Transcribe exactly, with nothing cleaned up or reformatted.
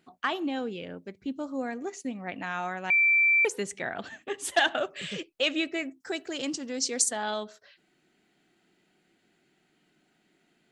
I know you, but people who are listening right now are like, who's this girl? So if you could quickly introduce yourself.